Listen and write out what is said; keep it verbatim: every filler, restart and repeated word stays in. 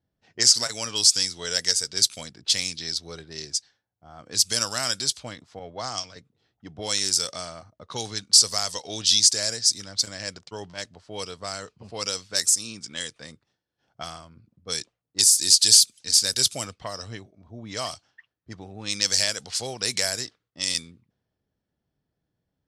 It's like one of those things where I guess at this point the change is what it is. Um, it's been around at this point for a while. Like your boy is a a, a COVID survivor O G status. You know what I'm saying? I had to throw back before the virus, before the vaccines and everything. Um, but it's it's just it's at this point a part of who, who we are. People who ain't never had it before, they got it, and